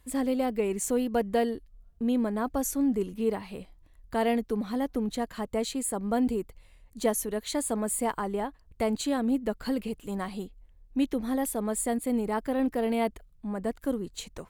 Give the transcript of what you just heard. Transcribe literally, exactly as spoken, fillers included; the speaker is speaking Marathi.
झालेल्या गैरसोयीबद्दल मी मनापासून दिलगीर आहे, कारण तुम्हाला तुमच्या खात्याशी संबंधित ज्या सुरक्षा समस्या आल्या त्यांची आम्ही दखल घेतली नाही. मी तुम्हाला समस्यांचे निराकरण करण्यात मदत करू इच्छितो.